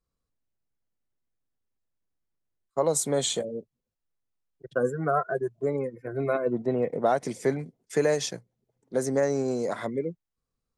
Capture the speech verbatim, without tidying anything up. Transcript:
خلاص ماشي يعني. مش عايزين نعقد الدنيا، مش عايزين نعقد الدنيا، ابعت الفيلم فلاشة. لازم يعني احمله.